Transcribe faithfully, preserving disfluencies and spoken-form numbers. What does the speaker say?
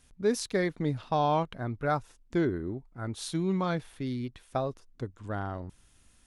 This gave me heart and breath too, and soon my feet felt the ground.